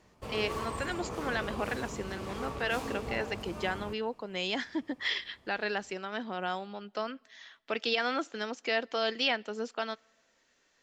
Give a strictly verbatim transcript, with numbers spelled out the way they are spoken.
Eh, no tenemos como la mejor relación del mundo, pero creo que desde que ya no vivo con ella, la relación ha mejorado un montón, porque ya no nos tenemos que ver todo el día. Entonces, cuando